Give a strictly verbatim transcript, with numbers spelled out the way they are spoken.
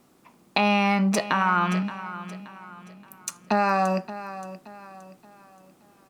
And um, uh,